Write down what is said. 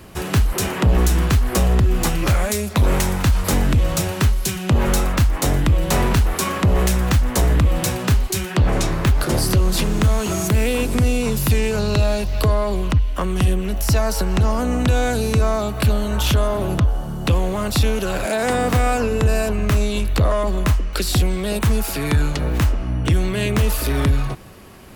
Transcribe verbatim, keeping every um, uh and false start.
I'm hypnotized and under your control. Don't want you to ever let me go, 'cause you make me feel, you make me feel